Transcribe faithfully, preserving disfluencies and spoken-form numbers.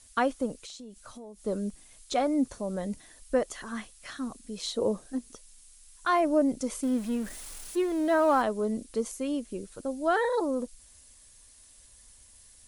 I think she called them gentlemen, but I can't be sure, and I wouldn't deceive you. You know I wouldn't deceive you for the world.